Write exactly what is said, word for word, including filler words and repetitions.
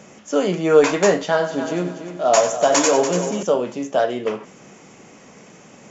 So if you were given a chance, would you uh, study overseas or would you study local?